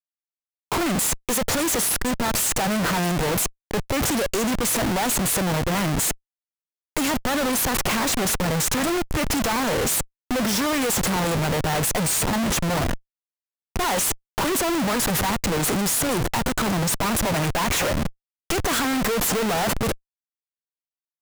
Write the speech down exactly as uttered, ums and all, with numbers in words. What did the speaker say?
Quince is a place to scoop up stunning high-end goods with fifty to eighty percent less than similar brands. They have buttery soft cashmere sweaters starting at fifty dollars, luxurious Italian leather bags, and so much more. Plus, Quince only works with factories that use safe, ethical, and responsible manufacturing. Get the high-end goods you love with